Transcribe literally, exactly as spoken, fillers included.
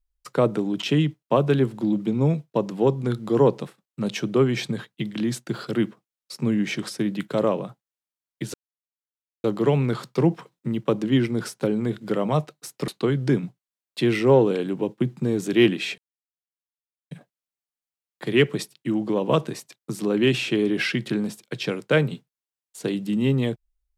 Каскады лучей падали в глубину подводных гротов на чудовищных иглистых рыб, снующих среди коралла. Из огромных труб неподвижных стальных громад струй дым. Тяжелое, любопытное зрелище. Крепость и угловатость, зловещая решительность очертаний, соединение